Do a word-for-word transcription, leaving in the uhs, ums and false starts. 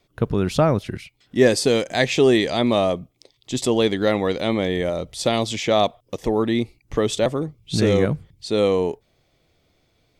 a couple of their silencers. Yeah, so actually, I'm uh, just to lay the groundwork, I'm a uh, Silencer Shop Authority Pro Staffer. So, there you go. So